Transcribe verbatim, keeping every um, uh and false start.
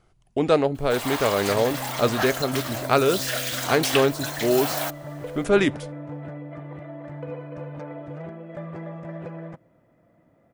Und dann noch ein paar Elfmeter reingehauen. Also der kann wirklich alles. eins neunzig groß. Ich bin verliebt.